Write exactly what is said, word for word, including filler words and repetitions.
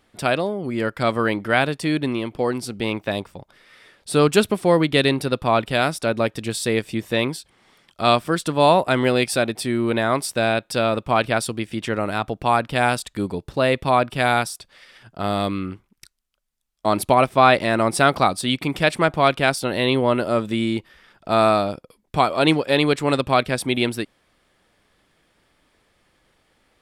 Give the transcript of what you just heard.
title, we are covering gratitude and the importance of being thankful. So just before we get into the podcast, I'd like to just say a few things. Uh, first of all, I'm really excited to announce that uh, the podcast will be featured on Apple Podcast, Google Play Podcast, um, on Spotify, and on SoundCloud. So you can catch my podcast on any one of the uh, po- any any which one of the podcast mediums that